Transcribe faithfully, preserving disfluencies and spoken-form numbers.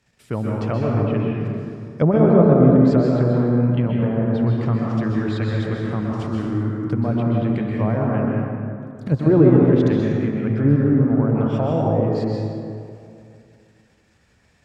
film and television. And when I was on the music side, so when, you know, bands would come through, your singers would come through the Much Music environment, it's really interesting. The green room or in the hallways,